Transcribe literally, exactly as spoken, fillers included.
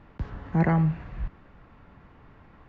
арам